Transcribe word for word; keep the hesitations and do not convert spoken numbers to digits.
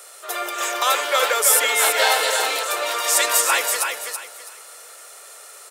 Under the sea, since life is life is